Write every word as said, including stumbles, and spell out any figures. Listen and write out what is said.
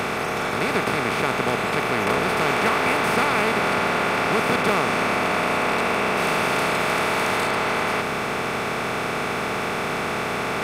Neither team has shot the ball particularly well. This time, Young inside with the dunk.